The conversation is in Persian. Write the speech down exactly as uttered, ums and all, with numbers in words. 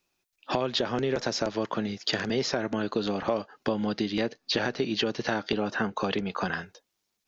حال جهانی را تصور کنید که همه سرمایه‌گذارها با مدیریت جهت ایجاد تغییرات همکاری می‌کنند.